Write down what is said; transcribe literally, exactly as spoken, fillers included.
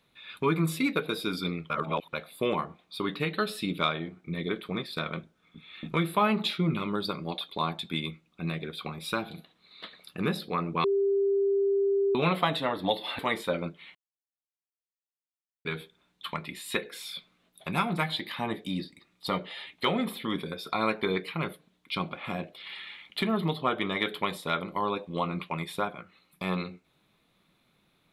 Well, we can see that this is in arithmetic form. So we take our C value, negative twenty-seven, and we find two numbers that multiply to be a negative twenty-seven. And this one, well, we want to find two numbers that multiply to twenty-seven, negative twenty-six. And that one's actually kind of easy. So going through this, I like to kind of jump ahead. Two numbers multiplied to be negative twenty-seven are like one and twenty-seven. And